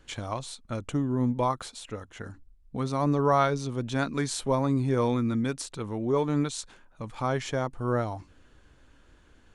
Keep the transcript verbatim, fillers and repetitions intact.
house, a two-room box structure, was on the rise of a gently swelling hill in the midst of a wilderness of high chaparral.